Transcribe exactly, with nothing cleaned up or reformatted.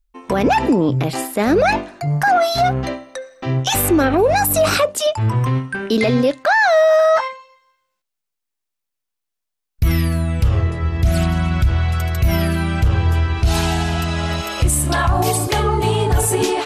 ونبني أجساماً قوية. اسمعوا نصيحتي. إلى اللقاء. اسمعوا مني نصيحة.